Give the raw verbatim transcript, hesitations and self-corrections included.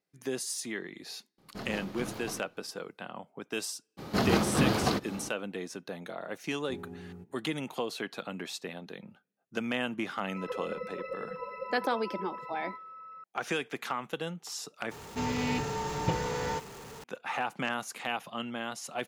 this series and with this episode now, with this day six in Seven Days of Dengar, I feel like we're getting closer to understanding the man behind the toilet paper. That's all we can hope for. I feel like the confidence, I the half mask, half unmask, I